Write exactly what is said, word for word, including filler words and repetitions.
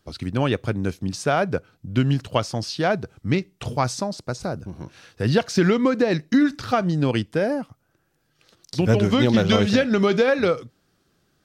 Parce qu'évidemment, il y a près de neuf mille S A D, deux mille trois cents S I A D, mais trois cents SPACAD. Mmh. C'est-à-dire que c'est le modèle ultra minoritaire dont on veut qu'il devienne le modèle